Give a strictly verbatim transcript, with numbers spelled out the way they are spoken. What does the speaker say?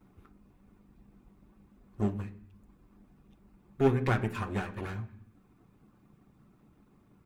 รู้ไหมเรื่องนั้นกลายเป็นข่าวใหญ่ไปแล้ว